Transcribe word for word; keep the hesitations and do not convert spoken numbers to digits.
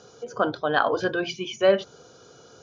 Kontrolle außer durch sich selbst.